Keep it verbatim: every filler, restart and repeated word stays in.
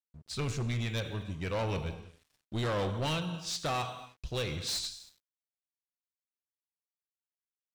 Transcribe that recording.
social media network, you get all of it. We are a one-stop place